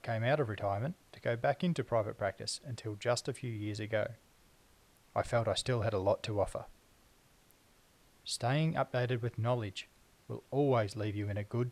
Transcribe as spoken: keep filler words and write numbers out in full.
came out of retirement to go back into private practice until just a few years ago. I felt I still had a lot to offer. Staying updated with knowledge will always leave you in a good